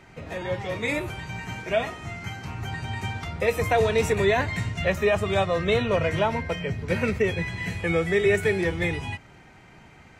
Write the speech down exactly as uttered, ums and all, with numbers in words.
El de ocho mil, ¿verdad? Este está buenísimo ya. Este ya subió a dos mil, lo arreglamos para que estuvieran en dos mil y este en diez mil.